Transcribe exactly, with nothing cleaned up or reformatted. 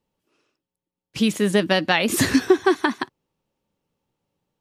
pieces of advice.